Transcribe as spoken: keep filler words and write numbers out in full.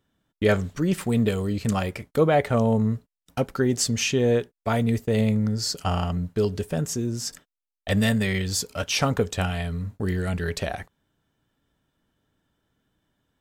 you have a brief window where you can like go back home, upgrade some shit, buy new things, um, build defenses, and then there's a chunk of time where you're under attack.